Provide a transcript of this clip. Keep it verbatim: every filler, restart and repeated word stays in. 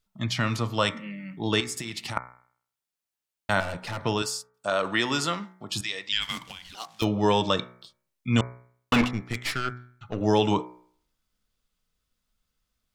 in terms of like mm. late stage cap- uh, capitalist uh, realism, which is the idea of like the world like no one can picture a world with